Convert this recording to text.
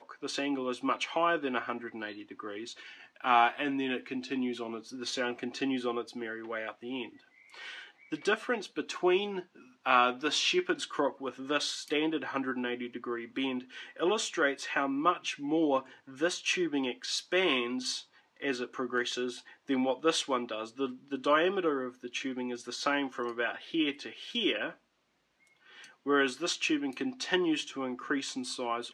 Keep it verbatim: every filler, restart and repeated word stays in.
This angle is much higher than one hundred eighty degrees, uh, and then it continues on its, the sound continues on its merry way out the end. The difference between uh, this shepherd's crook with this standard one hundred eighty degree bend illustrates how much more this tubing expands as it progresses than what this one does. The, the diameter of the tubing is the same from about here to here, whereas this tubing continues to increase in size